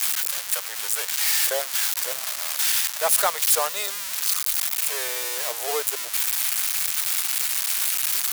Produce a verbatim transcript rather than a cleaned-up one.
הם דמים בזה. כן, כן. דווקא המקצוענים עברו את זה מוקדם.